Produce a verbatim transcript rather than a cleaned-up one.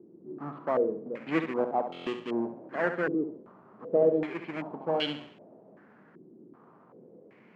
inspired, that would be absolutely. Also, deciding if you want to try and